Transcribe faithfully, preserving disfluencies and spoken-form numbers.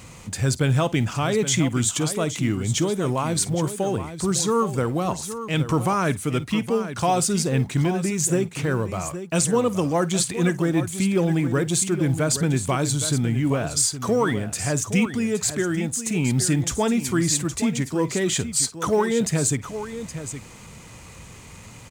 has been helping high achievers just like you enjoy their lives more fully, preserve their wealth, and provide for the people, causes, and communities they care about. As one of the largest integrated fee-only registered investment advisors in the U S, Corient has deeply experienced teams in twenty-three strategic locations. Corient has a